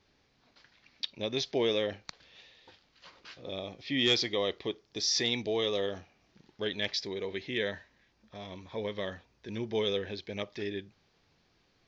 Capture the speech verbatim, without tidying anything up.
Now this boiler, uh, a few years ago I put the same boiler right next to it over here. Um, however, the new boiler has been updated